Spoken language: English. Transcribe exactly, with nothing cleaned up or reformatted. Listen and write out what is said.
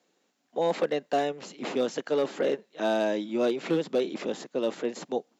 more often than times if your circle of friend uh you are influenced by if your circle of friends smoke